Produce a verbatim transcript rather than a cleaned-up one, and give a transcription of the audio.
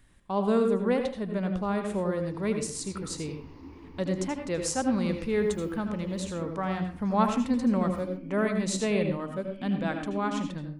Although the writ had been applied for in the greatest secrecy, a detective suddenly appeared to accompany Mister O'Brien from Washington to Norfolk during his stay in Norfolk and back to Washington.